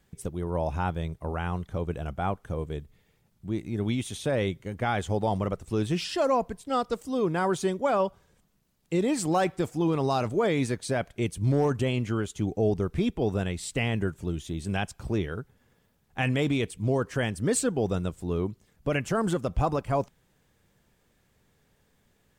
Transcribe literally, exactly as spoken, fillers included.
that we were all having around COVID and about COVID. We, you know, we used to say, guys, hold on, what about the flu? Just shut up, it's not the flu. Now we're saying, well, it is like the flu in a lot of ways, except it's more dangerous to older people than a standard flu season. That's clear. And maybe it's more transmissible than the flu. But in terms of the public health,